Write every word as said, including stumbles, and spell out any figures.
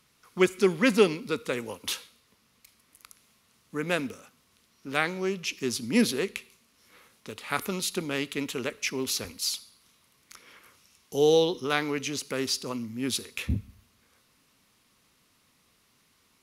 with the rhythm that they want. Remember, language is music that happens to make intellectual sense. All language is based on music.